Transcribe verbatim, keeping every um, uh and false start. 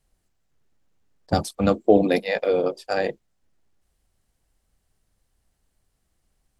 จากสุวรรณภูมิอะไรเงี้ยเออใช่